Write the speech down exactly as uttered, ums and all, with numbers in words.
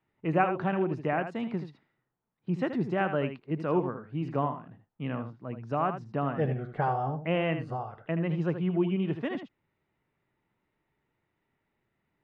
Is that kind of what his dad's saying? Because he said to his dad, like, it's over. He's gone. You know, like, Zod's done. And it was Kal-El and Zod. And then he's like, well, you need to finish.